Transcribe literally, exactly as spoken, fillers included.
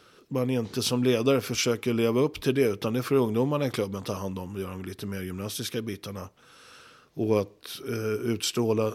man inte som ledare försöker leva upp till det, utan det får ungdomarna i klubben ta hand om och göra lite mer gymnastiska bitarna. Och att eh, utstråla